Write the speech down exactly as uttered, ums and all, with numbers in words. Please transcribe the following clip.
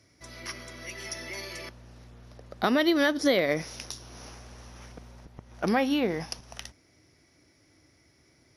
I'm not even up there. I'm right here.